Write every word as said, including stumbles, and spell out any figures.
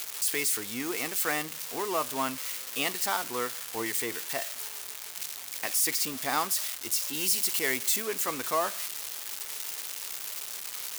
Space for you and a friend or loved one and a toddler or your favorite pet. At sixteen pounds, it's easy to carry to and from the car